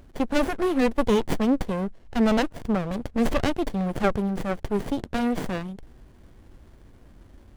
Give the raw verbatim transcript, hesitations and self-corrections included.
She presently heard the gate swing to, and the next moment Mister Egerton was helping himself to a seat by her side.